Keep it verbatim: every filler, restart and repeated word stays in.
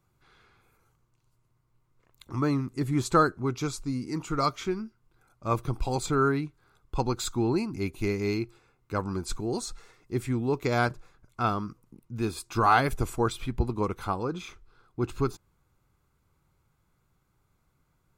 I mean, if you start with just the introduction of compulsory public schooling, aka government schools, if you look at um, this drive to force people to go to college, which puts